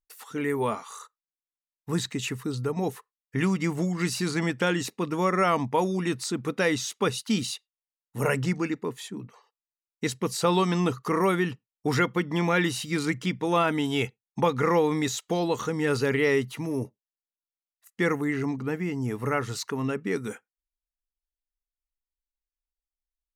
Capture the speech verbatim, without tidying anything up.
в хлевах. Выскочив из домов, люди в ужасе заметались по дворам, по улице, пытаясь спастись. Враги были повсюду. Из-под соломенных кровель уже поднимались языки пламени, багровыми сполохами озаряя тьму. В первые же мгновения вражеского набега